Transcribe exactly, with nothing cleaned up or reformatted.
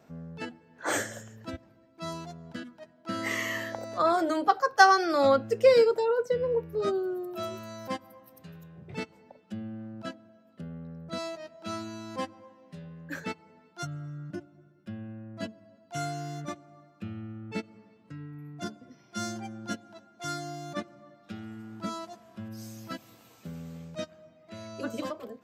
아, 눈팍 갔다 왔노. 어떡해, 이거 떨어지는 것 봐. 이거 뒤집어 썼거든.